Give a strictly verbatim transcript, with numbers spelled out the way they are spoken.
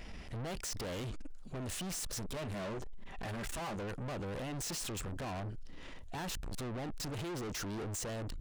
The next day, when the feast was again held, and her father, mother, and sisters were gone, Ashbuther went to the hazel tree and said,